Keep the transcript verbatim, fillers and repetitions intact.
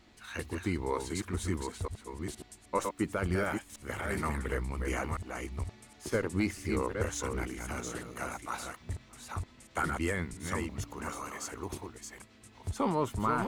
Ejecutivos exclusivos. Hospitalidad de renombre mundial. Servicio personalizado en cada paso. También somos curadores de lujo. Somos más